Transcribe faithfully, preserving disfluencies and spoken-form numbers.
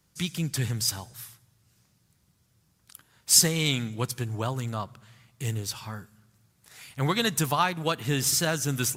speaking to himself, saying what's been welling up in his heart. And we're going to divide what he says in this